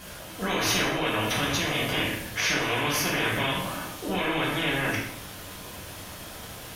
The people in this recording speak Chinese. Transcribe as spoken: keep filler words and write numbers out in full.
若谢沃农村居民地是俄罗斯联邦沃洛涅日